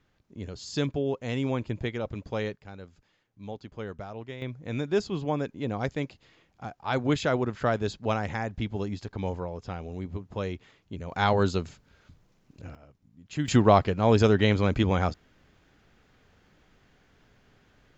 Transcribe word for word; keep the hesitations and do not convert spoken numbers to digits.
you know, simple, anyone can pick it up and play it kind of multiplayer battle game. And th- this was one that, you know, I think I, I wish I would have tried this when I had people that used to come over all the time, when we would play, you know, hours of uh, Choo Choo Rocket and all these other games when I had people in my house.